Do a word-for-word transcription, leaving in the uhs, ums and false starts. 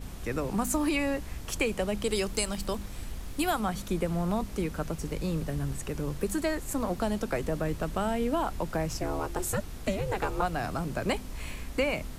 けど、まあ、そういう来ていただける予定の人にはまあ引き出物っていう形でいいみたいなんですけど、別でそのお金とかいただいた場合はお返しを渡すっていうのがマナーなんだね。で